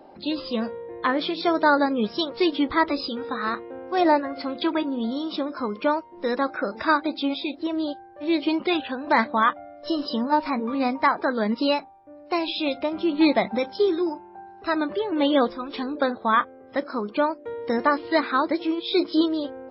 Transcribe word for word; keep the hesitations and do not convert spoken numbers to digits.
执行，而是受到了女性最惧怕的刑罚。为了能从这位女英雄口中得到可靠的军事机密，日军对成板华进行了惨无人道的轮奸。但是根据日本的记录，他们并没有从成本华的口中得到丝毫的军事机密。